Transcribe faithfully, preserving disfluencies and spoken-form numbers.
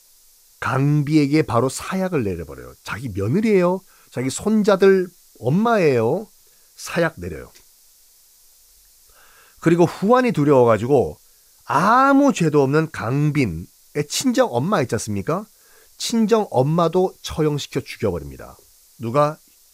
강비에게 바로 사약을 내려버려요. 자기 며느리예요. 자기 손자들 엄마예요. 사약 내려요. 그리고 후환이 두려워가지고 아무 죄도 없는 강빈의 친정 엄마 있지 않습니까? 친정 엄마도 처형시켜 죽여버립니다. 누가?